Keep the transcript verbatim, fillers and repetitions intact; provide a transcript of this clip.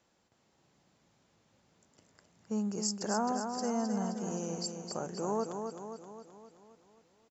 регистрация на рейс полет